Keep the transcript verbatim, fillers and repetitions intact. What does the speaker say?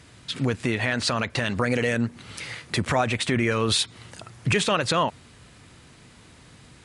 with the Enhanced Sonic ten, bringing it in to Project Studios just on its own.